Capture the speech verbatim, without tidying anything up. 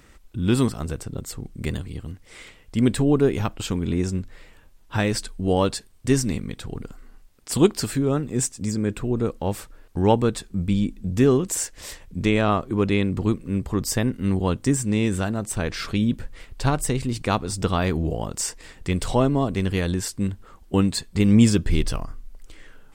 Lösungsansätze dazu generieren. Die Methode, ihr habt es schon gelesen, heißt Walt Disney Methode. Zurückzuführen ist diese Methode auf Robert B. Dills, der über den berühmten Produzenten Walt Disney seinerzeit schrieb, tatsächlich gab es drei Walts, den Träumer, den Realisten und den Miesepeter.